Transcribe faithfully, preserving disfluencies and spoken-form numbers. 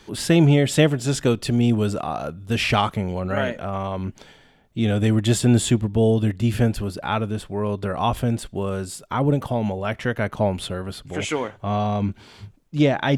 Same here. San Francisco, to me, was uh, the shocking one, right? right. Um, you know, they were just in the Super Bowl. Their defense was out of this world. Their offense was, I wouldn't call them electric. I call them serviceable. For sure. Um, yeah, I